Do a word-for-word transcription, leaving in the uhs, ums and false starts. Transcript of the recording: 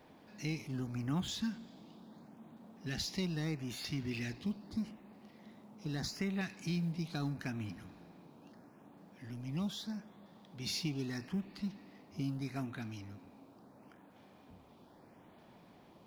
è luminosa, la stella è visibile a tutti e la stella indica un cammino. Luminosa, visibile a tutti e indica un cammino.